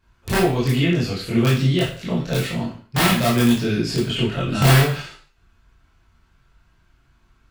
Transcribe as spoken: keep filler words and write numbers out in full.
pågå till Guinness också, för det var inte jättelångt därifrån. Nej. Det blev inte superstort heller. Nej.